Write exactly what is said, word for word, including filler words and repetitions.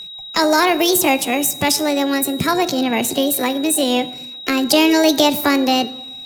A lot of researchers, especially the ones in public universities like Mizzou, uh, generally get funded